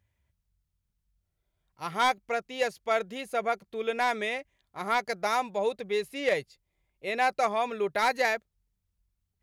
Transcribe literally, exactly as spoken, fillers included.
अहाँक प्रतिस्पर्धीसभक तुलनामे अहाँक दाम बहुत बेसी अछि। एना तँ हम लुटा जायब।